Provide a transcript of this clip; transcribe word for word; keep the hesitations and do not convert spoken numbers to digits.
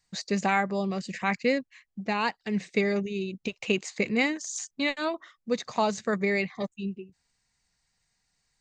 most desirable and most attractive, that unfairly dictates fitness, you know, which calls for very unhealthy engagement.